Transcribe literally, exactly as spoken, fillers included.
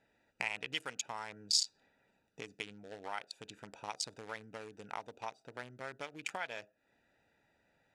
And at different times, there's been more rights for different parts of the rainbow than other parts of the rainbow, but we try to